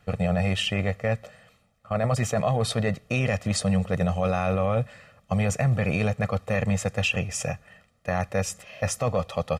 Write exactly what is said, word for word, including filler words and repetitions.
törni a nehézségeket, hanem azt hiszem ahhoz, hogy egy érett viszonyunk legyen a halállal, ami az emberi életnek a természetes része. Tehát ezt, ezt tagadhatatlan.